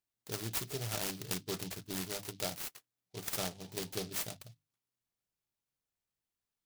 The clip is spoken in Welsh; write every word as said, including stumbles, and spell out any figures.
Rydw i sicrhau ei bod yn cyfeirio at y dasg wrth drafod gwleidyddol llafar.